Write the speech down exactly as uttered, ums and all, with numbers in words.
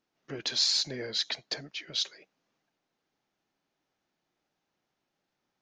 Brutus sneers contemptuously.